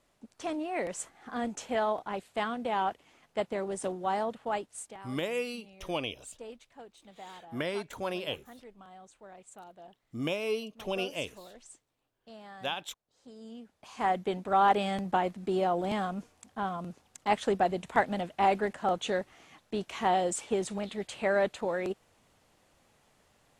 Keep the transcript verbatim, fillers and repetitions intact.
ten years until I found out that there was a wild white stallion. May twentieth. Stagecoach, Nevada. May twenty-eighth. one hundred miles where I saw the May twenty-eighth. Horse. And that's he had been brought in by the B L M, um, actually by the Department of Agriculture, because his winter territory